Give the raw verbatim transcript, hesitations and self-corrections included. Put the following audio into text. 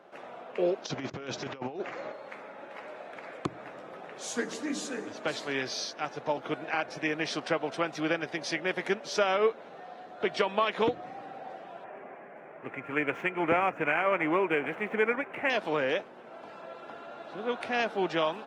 ought to be first to double. sixty-six. Especially as Attapol couldn't add to the initial treble twenty with anything significant. So, Big John Michael looking to leave a single darter now, and he will do. Just needs to be a little bit careful here. So a little careful, John.